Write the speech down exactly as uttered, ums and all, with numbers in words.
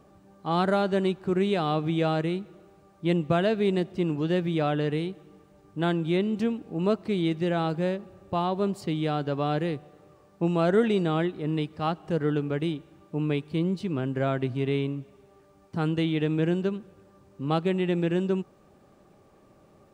ஆராதனைக்குரிய ஆவியாரே, என் பலவீனத்தின் உதவியாளரே, நான் என்றும் உமக்கு எதிராக பாவம் செய்யாதவாறு உம் அருளினால் என்னை காத்தருளும்படி உம்மை கெஞ்சி மன்றாடுகிறேன். தந்தையிடமிருந்தும் மகனிடமிருந்தும்